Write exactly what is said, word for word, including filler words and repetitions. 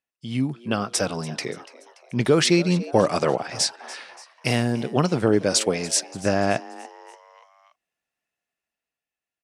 you not settling to, negotiating or otherwise. And one of the very best ways that